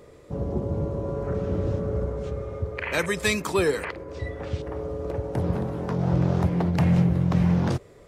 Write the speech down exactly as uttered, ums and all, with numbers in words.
Everything clear.